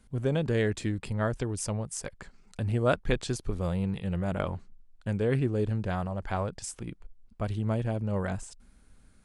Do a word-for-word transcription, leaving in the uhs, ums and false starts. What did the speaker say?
Within a day or two King Arthur was somewhat sick, and he let pitch his pavilion in a meadow, and there he laid him down on a pallet to sleep, but he might have no rest.